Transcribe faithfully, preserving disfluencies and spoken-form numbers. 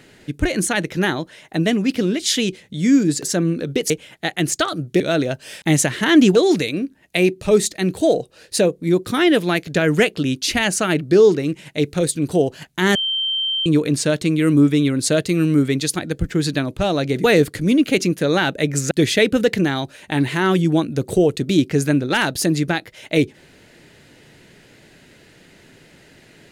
You put it inside the canal, and then we can literally use some bits and start building earlier. And it's a handy building a post and core. So you're kind of like directly chair-side building a post and core as you're inserting, you're removing, you're inserting, removing, just like the protrusive dental pearl I gave you. Way of communicating to the lab exactly the shape of the canal and how you want the core to be, because then the lab sends you back a